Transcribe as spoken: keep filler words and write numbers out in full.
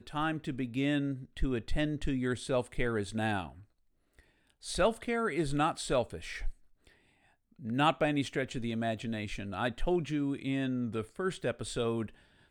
The time to begin to attend to your self-care is now. Self-care is not selfish, not by any stretch of the imagination. I told you in the first episode